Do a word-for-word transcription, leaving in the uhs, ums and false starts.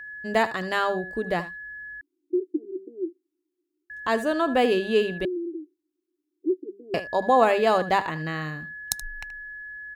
da anaa woku da. Adze no bɛyɛ yie bɛ. Ɔbɔware yɛ ɔda anaa.